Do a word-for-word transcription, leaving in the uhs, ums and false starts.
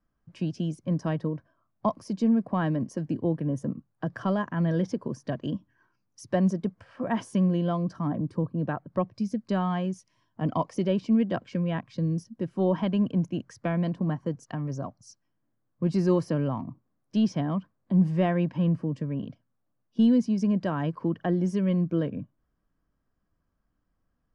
treatise entitled Oxygen Requirements of the Organism, a Colour Analytical Study, spends a depressingly long time talking about the properties of dyes and oxidation reduction reactions before heading into the experimental methods and results, which is also long, detailed, and very painful to read. He was using a dye called alizarin blue.